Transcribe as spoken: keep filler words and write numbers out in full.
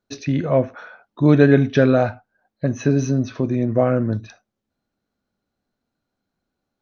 of Guadalajara and Citizens for the Environment.